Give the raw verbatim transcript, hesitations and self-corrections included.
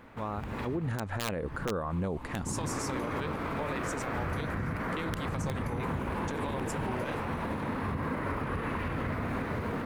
は I wouldn't have had it occur on no count. Sosu sojowy, olej sezamowy, kiełki fasoli bung, czerwoną cebulę.